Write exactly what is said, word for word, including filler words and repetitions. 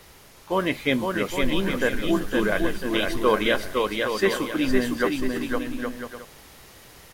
Con ejemplos interculturales de historias, se suprimen los